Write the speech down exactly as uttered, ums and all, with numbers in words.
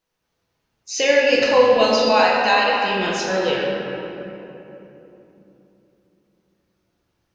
Surrogate Caldwell's wife died a few months earlier.